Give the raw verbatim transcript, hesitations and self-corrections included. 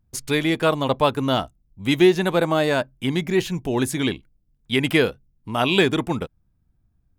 ഓസ്ട്രേലിയക്കാർ നടപ്പാക്കുന്ന വിവേചനപരമായ ഇമിഗ്രേഷൻ പോളിസികളിൽ എനിക്ക് നല്ല എതിർപ്പുണ്ട്.